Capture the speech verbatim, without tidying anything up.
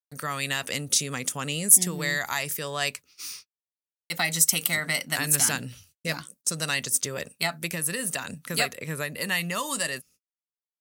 growing up into my twenties mm-hmm. to where I feel like if I just take care of it, then it's, it's done. done. Yep. Yeah. So then I just do it. Yep. Because it is done. Because yep. I, because I, and I know that it's